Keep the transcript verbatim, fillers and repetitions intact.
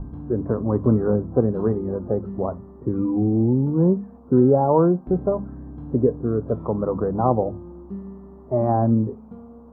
in term, like when you're sitting there reading it, it takes what two-ish, three hours or so to get through a typical middle grade novel, and